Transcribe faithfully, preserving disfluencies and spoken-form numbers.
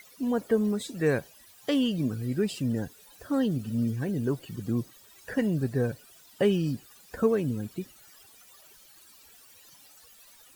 ꯃꯇꯝ ꯑꯁꯤꯗ ꯑꯩꯒꯤ ꯃꯍꯩꯔꯣꯏꯁꯤꯡꯅ ꯊꯥꯏꯅꯒꯤꯅꯤ ꯍꯥꯏꯅ ꯂꯧꯈꯤꯕꯗꯨ ꯈꯟꯕꯗ ꯑꯩ ꯊꯋꯥꯏ ꯅꯨꯡꯉꯥꯏꯇꯦ꯫